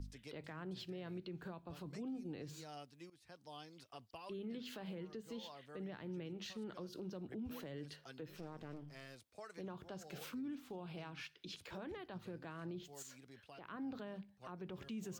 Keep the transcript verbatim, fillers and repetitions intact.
der gar nicht mehr mit dem Körper verbunden ist. Ähnlich verhält es sich, wenn wir einen Menschen aus unserem Umfeld befördern. Wenn auch das Gefühl vorherrscht, ich könne dafür gar nichts, der andere habe doch dieses